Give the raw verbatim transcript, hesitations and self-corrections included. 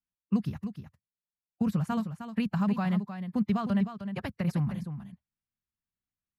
Lukijat. Lukijat. Ursula Salo, Riitta Havukainen, Puntti Valtonen ja Petteri Summanen.